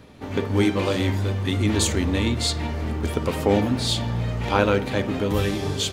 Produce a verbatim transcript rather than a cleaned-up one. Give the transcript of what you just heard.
But we believe that the industry needs, with the performance, payload capability,